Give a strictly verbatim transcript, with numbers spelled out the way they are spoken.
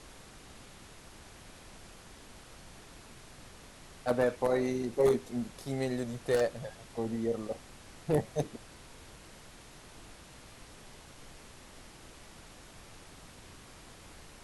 Vabbè, poi, poi chi meglio di te eh, può dirlo.